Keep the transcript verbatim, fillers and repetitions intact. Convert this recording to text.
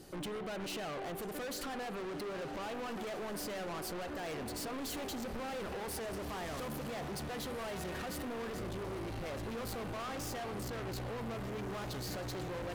Duly by Michelle, and for the first time ever, we're doing a buy one, get one sale on select items. Some restrictions apply and all sales are final. Don't forget, we specialize in custom orders and jewelry repairs. We also buy, sell, and service all luxury watches such as Rolex.